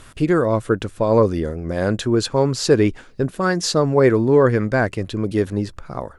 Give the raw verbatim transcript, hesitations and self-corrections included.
Peter offered to follow the young man to his home city and find some way to lure him back into McGivney's power.